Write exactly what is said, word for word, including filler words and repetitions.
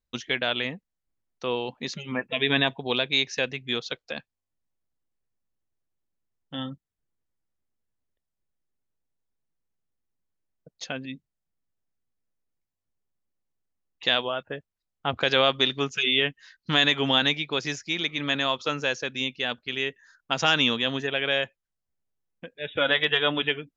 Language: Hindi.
पूछ के डाले हैं, तो इसमें मैं अभी मैंने आपको बोला कि एक से अधिक भी हो सकता है। हाँ। अच्छा जी। क्या बात है। आपका जवाब बिल्कुल सही है। मैंने घुमाने की कोशिश की, लेकिन मैंने ऑप्शंस ऐसे दिए कि आपके लिए आसान ही हो गया। मुझे लग रहा है ऐश्वर्या की जगह मुझे